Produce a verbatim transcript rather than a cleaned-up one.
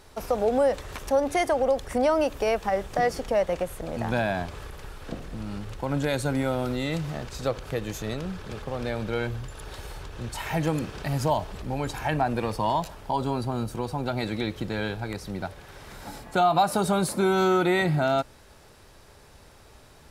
몸을 전체적으로 균형 있게 발달시켜야 되겠습니다. 네. 음, 권은주 해설위원이 지적해 주신 그런 내용들을 잘 좀 해서 몸을 잘 만들어서 더 좋은 선수로 성장해 주길 기대를 하겠습니다. 자, 마스터 선수들이 어...